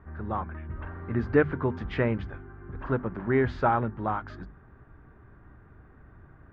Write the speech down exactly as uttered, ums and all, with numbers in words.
kilometers. It is difficult to change them. The clip of the rear silent blocks is